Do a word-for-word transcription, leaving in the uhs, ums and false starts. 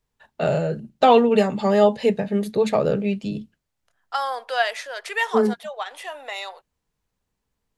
呃，道路两旁要配百分之多少的绿地？嗯，对，是的，这边好像嗯，就完全没有。